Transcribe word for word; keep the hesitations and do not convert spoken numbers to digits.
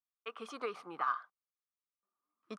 게시되어 있습니다.